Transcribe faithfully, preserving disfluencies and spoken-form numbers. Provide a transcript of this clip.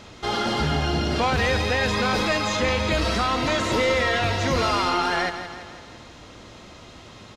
But if there's nothing shaking come this here July,